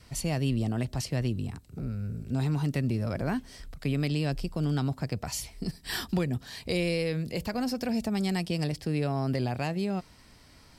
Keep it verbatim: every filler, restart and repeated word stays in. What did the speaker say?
sea Adivia, no el espacio Adivia. Nos hemos entendido, ¿verdad? Porque yo me lío aquí con una mosca que pase. Bueno, eh, está con nosotros esta mañana aquí en el estudio de la radio